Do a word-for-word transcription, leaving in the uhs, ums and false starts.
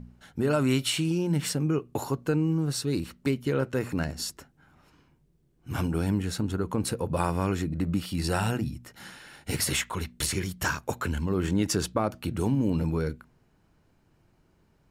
Byla větší, než jsem byl ochoten ve svých pěti letech nést. Mám dojem, že jsem se dokonce obával, že kdybych jí zahlíd, jak ze školy přilítá oknem ložnice zpátky domů, nebo jak...